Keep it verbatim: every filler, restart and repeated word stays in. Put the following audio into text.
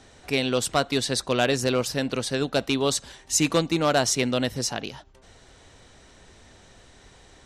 que en los patios escolares de los centros educativos sí continuará siendo necesaria.